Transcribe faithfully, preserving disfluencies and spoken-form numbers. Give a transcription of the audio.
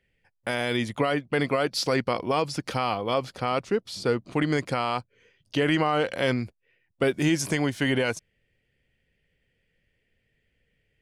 And he's a great, been a great sleeper. Loves the car, loves car trips. So put him in the car, get him out. And, but here's the thing we figured out.